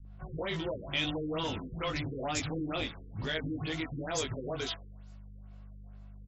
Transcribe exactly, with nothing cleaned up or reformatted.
Puebla and Leon, starting July twenty-ninth. Grab your tickets now at Columbus.